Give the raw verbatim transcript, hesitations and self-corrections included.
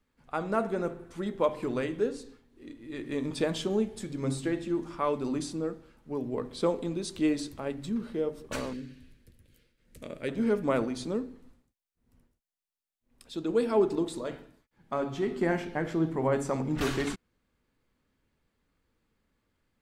I'm not going to pre-populate this intentionally to demonstrate you how the listener will work. So in this case, I do have um, uh, I do have my listener. So the way how it looks like, uh, Jcache actually provides some interface.